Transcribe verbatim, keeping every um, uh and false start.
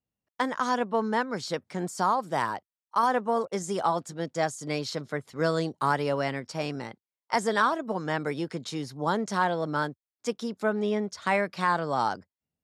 An Audible membership can solve that. Audible is the ultimate destination for thrilling audio entertainment. As an Audible member, you could choose one title a month to keep from the entire catalog.